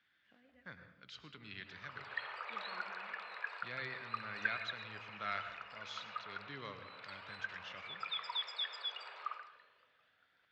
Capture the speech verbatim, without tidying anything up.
Ja, het is goed om je hier te hebben. Jij en uh, Jaap zijn hier vandaag als het uh, duo uh, tijdens Grand Shuffle.